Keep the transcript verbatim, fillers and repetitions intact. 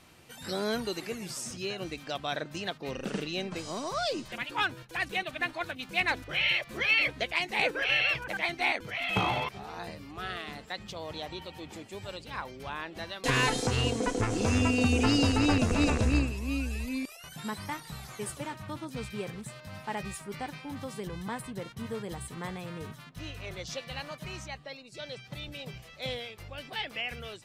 ¿De qué lo hicieron? De gabardina corriente. ¡Ay! ¡Qué maricón! ¿Estás viendo que están cortas mis piernas? ¡Detente! ¡Detente! Ay, man, está choreadito tu chuchu, pero sí aguanta. Macta te espera todos los viernes para disfrutar juntos de lo más divertido de la semana en él. Y en el Check de la Noticia, televisión, streaming, eh, pues pueden vernos.